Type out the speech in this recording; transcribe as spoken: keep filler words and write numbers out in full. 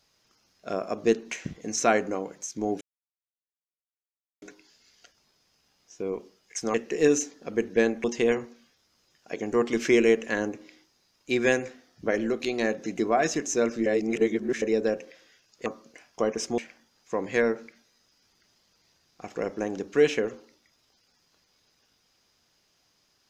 uh, a bit inside now. It's moved, so it's not, it is a bit bent here. I can totally feel it, and even by looking at the device itself, we are in the idea that it's quite a smooth from here after applying the pressure.